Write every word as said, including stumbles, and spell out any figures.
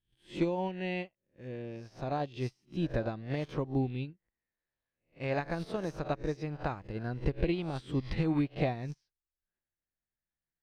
produzione eh, sarà gestita da Metro Boomin e la canzone è stata presentata in anteprima su The Weeknd